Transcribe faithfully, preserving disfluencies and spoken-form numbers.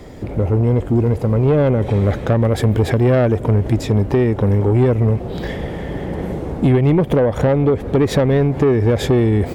Las reuniones que hubieron esta mañana con las cámaras empresariales, con el P I T C N T, con el gobierno, y venimos trabajando expresamente desde hace